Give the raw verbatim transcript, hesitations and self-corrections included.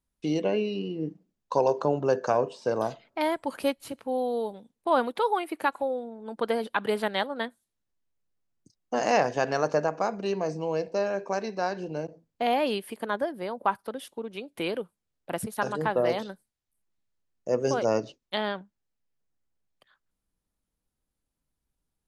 Tira e coloca um blackout, sei lá. É, porque, tipo, pô, é muito ruim ficar com. Não poder abrir a janela, né? É, a janela até dá pra abrir, mas não entra claridade, né? É, e fica nada a ver, um quarto todo escuro o dia inteiro. Parece que a gente tá É numa verdade. caverna. É Pô, verdade. é.